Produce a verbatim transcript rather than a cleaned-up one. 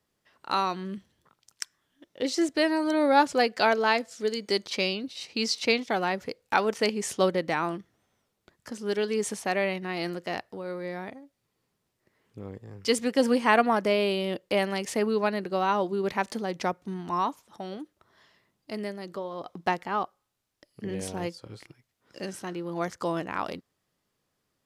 Um, it's just been a little rough. Like our life really did change. He's changed our life. I would say he slowed it down. Cause literally it's a Saturday night and look at where we are. Oh yeah. Just because we had him all day and like say we wanted to go out, we would have to like drop him off home, and then like go back out. And yeah, it's like, so it's like it's not even worth going out.